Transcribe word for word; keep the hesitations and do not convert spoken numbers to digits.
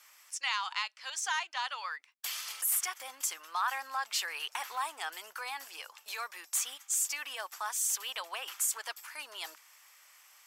now at cosi dot org. Step into modern luxury at Langham in Grandview. Your boutique Studio Plus suite awaits with a premium